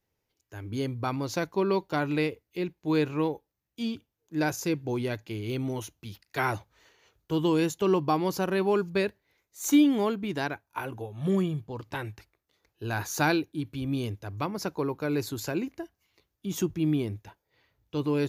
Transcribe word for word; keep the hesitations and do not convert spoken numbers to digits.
También vamos a colocarle el puerro y la cebolla que hemos picado. Todo esto lo vamos a revolver sin olvidar algo muy importante. La sal y pimienta. Vamos a colocarle su salita y su pimienta. Todo esto